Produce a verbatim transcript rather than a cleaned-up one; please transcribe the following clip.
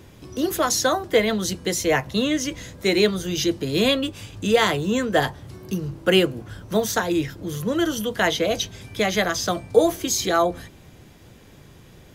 Inflação, teremos I P C A quinze, teremos o I G P M e ainda emprego. Vão sair os números do CAGED, que é a geração oficial